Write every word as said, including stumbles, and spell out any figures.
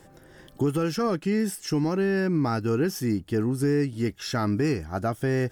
گزارش آکیست شمار مدارسی که روز یک شنبه هدف